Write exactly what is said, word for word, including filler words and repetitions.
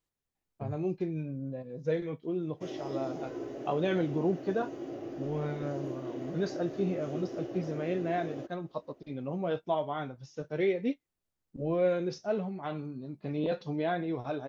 فاحنا ممكن زي ما بتقول نخش على او نعمل جروب كده و- ونسال فيه ونسال فيه زمايلنا يعني اللي كانوا مخططين ان هم يطلعوا معانا في السفريه دي، ونسالهم عن امكانياتهم يعني، وهل